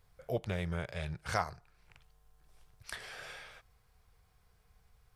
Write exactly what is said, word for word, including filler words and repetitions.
opnemen en gaan.